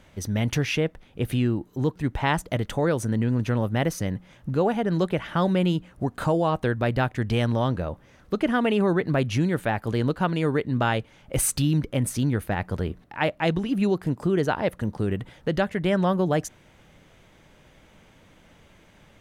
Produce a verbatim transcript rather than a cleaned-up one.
is mentorship. If you look through past editorials in the New England Journal of Medicine, go ahead and look at how many were co-authored by Doctor Dan Longo. Look at how many were written by junior faculty, and look how many are written by esteemed and senior faculty. I, I believe you will conclude, as I have concluded, that Doctor Dan Longo likes